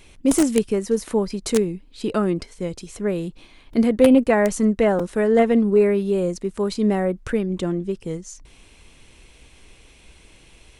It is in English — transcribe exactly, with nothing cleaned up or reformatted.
Missus Vickers was forty-two, she owned thirty-three, and had been a garrison belle for eleven weary years before she married prim John Vickers.